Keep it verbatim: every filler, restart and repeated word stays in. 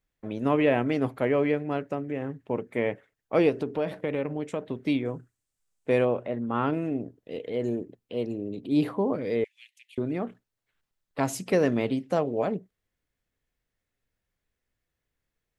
mi novia y a mí nos cayó bien mal también, porque, oye, tú puedes querer mucho a tu tío, pero el man, e- el, el hijo, eh, Junior, casi que demerita a Walt.